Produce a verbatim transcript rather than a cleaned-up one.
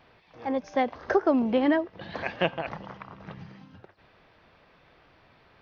And it said, "Cook 'em, Dano."